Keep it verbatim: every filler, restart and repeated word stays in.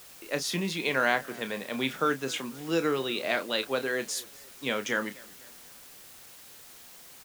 as soon as you interact with him, and, and we've heard this from literally, at, like, whether it's, you know, Jeremy